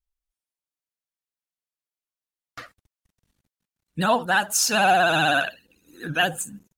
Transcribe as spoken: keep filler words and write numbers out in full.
No, that's uh, that's